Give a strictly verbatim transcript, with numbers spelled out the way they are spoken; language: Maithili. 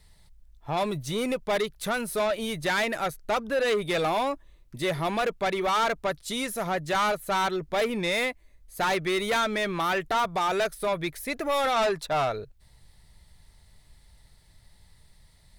हम जीन परीक्षणसँ ई जानि स्तब्ध रहि गेलहुँ जे हमर परिवार पच्चीस हजार साल पहिने साइबेरियामे माल्टा बालकसँ विकसित भऽ रहल छल।